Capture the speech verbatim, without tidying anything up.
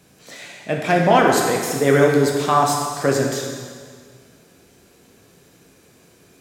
And pay my respects to their elders past, present